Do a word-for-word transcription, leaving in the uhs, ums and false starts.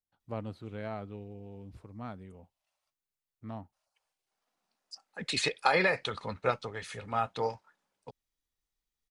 vanno sul reato informatico, no? Ti sei- hai letto il contratto che hai firmato